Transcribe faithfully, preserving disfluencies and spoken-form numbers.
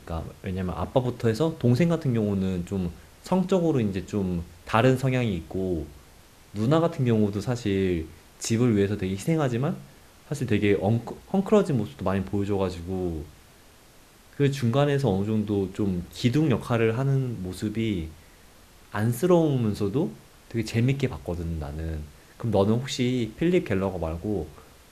그러니까 왜냐면 아빠부터 해서 동생 같은 경우는 좀 성적으로 이제 좀 다른 성향이 있고, 누나 같은 경우도 사실 집을 위해서 되게 희생하지만 사실 되게 엉크, 헝클어진 모습도 많이 보여줘가지고, 그 중간에서 어느 정도 좀 기둥 역할을 하는 모습이 안쓰러우면서도 되게 재밌게 봤거든 나는. 그럼 너는 혹시 필립 갤러거 말고